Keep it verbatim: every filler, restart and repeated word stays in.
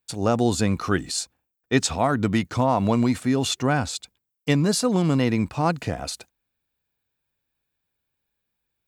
levels increase. It's hard to be calm when we feel stressed. In this illuminating podcast,